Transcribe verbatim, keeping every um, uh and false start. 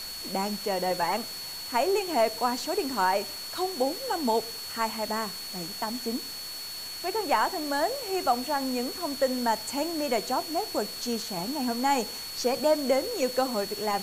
đang chờ đợi bạn. Hãy liên hệ qua số điện thoại không bốn năm một hai hai ba bảy tám chín. Quý khán giả thân mến, hy vọng rằng những thông tin mà Tech Media Job Network chia sẻ ngày hôm nay sẽ đem đến nhiều cơ hội việc làm